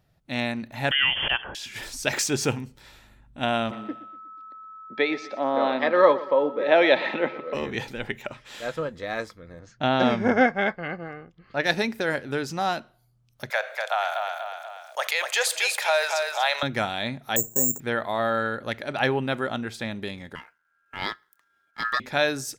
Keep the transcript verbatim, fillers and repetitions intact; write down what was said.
and heterosexism. Um, based on... No, heterophobic. Hell yeah, heterophobia. There we go. That's what Jasmine is. Um, like, I think there, there's not... like a, uh, like, it, like just, just because, because I'm a guy, I think there are... Like, I will never understand being a girl. Because